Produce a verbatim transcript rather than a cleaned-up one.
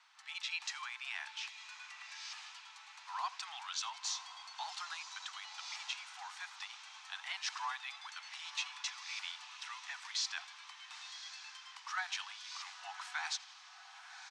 B G two eighty H. For optimal results, alternate between the B G four fifty and edge grinding with a B G two eighty through every step. Gradually, you can walk fast.